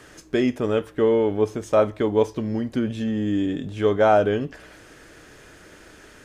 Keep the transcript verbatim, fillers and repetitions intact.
Respeito, né? Porque eu- você sabe que eu gosto muito de, de jogar Aran.